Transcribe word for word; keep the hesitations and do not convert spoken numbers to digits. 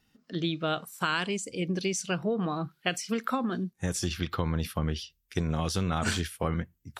lieber Faris Endris Rahoma. Herzlich willkommen. Herzlich willkommen. Ich freue mich genauso narrisch. Ich freue mich, ich